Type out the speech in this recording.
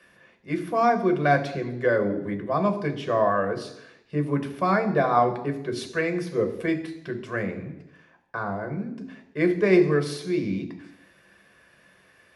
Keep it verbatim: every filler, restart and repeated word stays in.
If I would let him go with one of the jars, he would find out if the springs were fit to drink, and if they were sweet,